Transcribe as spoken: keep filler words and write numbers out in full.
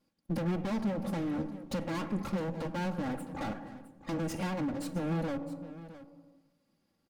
The rebuilding plan did not include the wildlife part, and these animals were little.